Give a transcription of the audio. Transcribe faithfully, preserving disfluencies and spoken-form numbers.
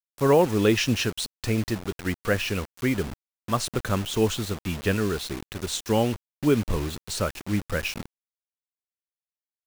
For all relationships tainted with repression of freedom must become sources of degeneracy to the strong who impose such repression.